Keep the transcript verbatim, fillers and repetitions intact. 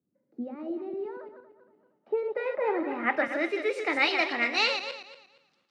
気合い入れるよ。県大会まであと数日しかないんだからね。